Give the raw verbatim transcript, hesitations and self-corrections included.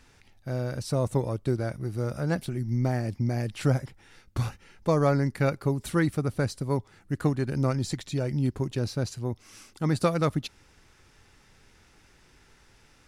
Uh, so I thought I'd do that with uh, an absolutely mad, mad track by, by Roland Kirk called Three for the Festival, recorded at nineteen sixty-eight Newport Jazz Festival. And we started off with